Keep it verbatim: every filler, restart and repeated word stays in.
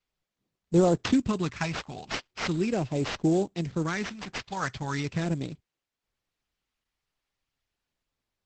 There are two public high schools, Salida High School and Horizons Exploratory Academy.